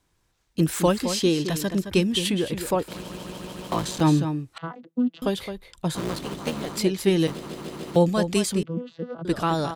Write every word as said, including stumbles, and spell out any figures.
En folkesjæl, der sådan gennemsyrer et folk, og som har et udtryk, og som måske i det her tilfælde rummer det, som begræder